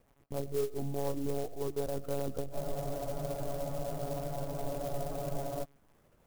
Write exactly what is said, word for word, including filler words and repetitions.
maze umuntu ugaragaraga